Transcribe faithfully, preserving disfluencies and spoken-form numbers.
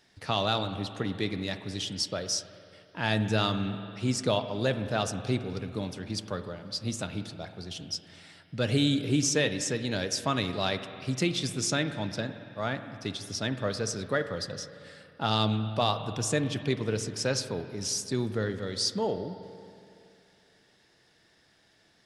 Carl Allen, who's pretty big in the acquisition space. And um, he's got eleven thousand people that have gone through his programs. He's done heaps of acquisitions. But he, he said, he said, you know, it's funny, like he teaches the same content, right? He teaches the same process. It's a great process. Um, but the percentage of people that are successful is still very, very small.